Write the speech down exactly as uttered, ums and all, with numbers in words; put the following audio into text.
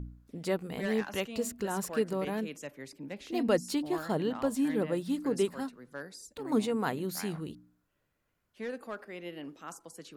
जब मैंने practice class के दौरान अपने बच्चे के खलल पजीर रवैये को देखा तो मुझे मायूसी हुई।